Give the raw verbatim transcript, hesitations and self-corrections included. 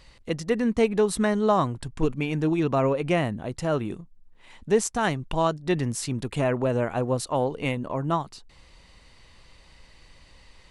It didn't take those men long to put me in the wheelbarrow again, I tell you. This time Pod didn't seem to care whether I was all in or not.